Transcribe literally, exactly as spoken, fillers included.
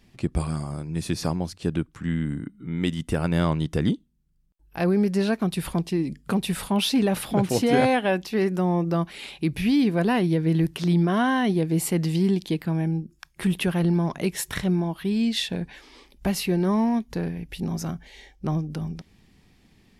qui n'est pas nécessairement ce qu'il y a de plus méditerranéen en Italie. Ah oui, mais déjà, quand tu, franchi, quand tu franchis la frontière, la frontière. tu es dans, dans... Et puis, voilà, il y avait le climat, il y avait cette ville qui est quand même culturellement extrêmement riche, passionnante, et puis dans un... Dans, dans,